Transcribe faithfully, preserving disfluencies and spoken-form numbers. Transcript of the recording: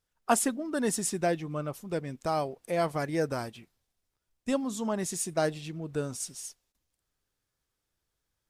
A segunda necessidade humana fundamental é a variedade. Temos uma necessidade de mudanças.